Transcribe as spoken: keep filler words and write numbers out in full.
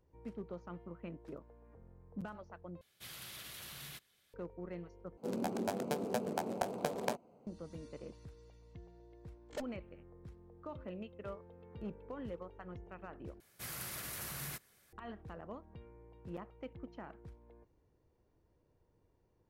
Instituto San Fulgencio. Vamos a contar qué ocurre en nuestro punto de interés. Únete, coge el micro y ponle voz a nuestra radio. Alza la voz y hazte escuchar.